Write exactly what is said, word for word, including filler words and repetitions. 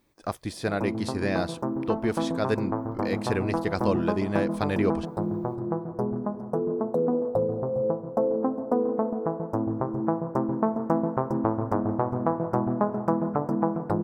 αυτής της σεναριακής ιδέας, το οποίο φυσικά δεν εξερευνήθηκε καθόλου, δηλαδή είναι φανερή όπως.